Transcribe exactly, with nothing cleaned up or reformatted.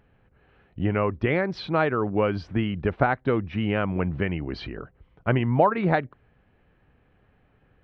You know, Dan Snyder was the de facto G M when Vinny was here. I mean, Marty had